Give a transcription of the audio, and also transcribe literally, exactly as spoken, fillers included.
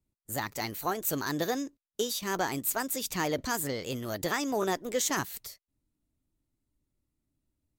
Sagt ein Freund zum anderen: Ich habe ein zwanzig Teile Puzzle in nur drei Monaten geschafft.